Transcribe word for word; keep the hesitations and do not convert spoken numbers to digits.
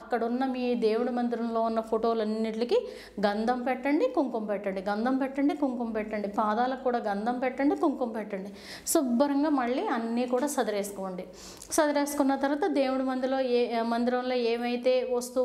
అక్కడ ఉన్న మీ దేవుడి మందిరంలో ఉన్న ఫోటోలన్నిటికి గంధం పెట్టండి, కుంకుమ పెట్టండి, గంధం పెట్టండి, కుంకుమ పెట్టండి, పాదాలకు కూడా గంధం పెట్టండి, కుంకుమ పెట్టండి. శుభ్రంగా మళ్ళీ అన్నీ కూడా సదిరేసుకోండి. సదిరేసుకున్న తర్వాత దేవుడి మందిలో ఏ మందిరంలో ఏమైతే వస్తువు